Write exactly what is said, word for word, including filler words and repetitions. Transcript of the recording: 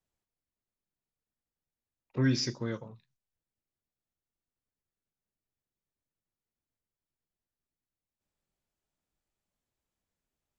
Oui, c'est cohérent.